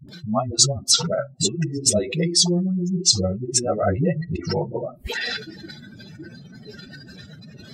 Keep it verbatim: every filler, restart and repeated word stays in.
minus one square. So this is like a square minus b square. This is our identity formula.